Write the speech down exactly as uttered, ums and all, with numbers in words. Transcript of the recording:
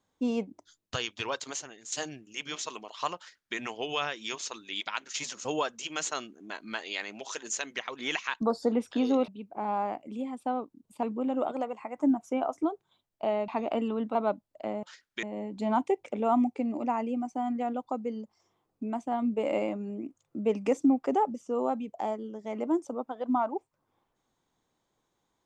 اكيد. طيب دلوقتي مثلا الانسان ليه بيوصل لمرحله بانه هو يوصل يبقى عنده شيزو؟ هو دي مثلا ما ما يعني مخ الانسان بيحاول يلحق. بص، السكيزو بيبقى ليها سبب سايبولر، واغلب الحاجات النفسيه اصلا آه حاجه والسبب آه جيناتيك، اللي هو ممكن نقول عليه مثلا ليه علاقه بال مثلا بالجسم وكده، بس هو بيبقى غالبا سببها غير معروف.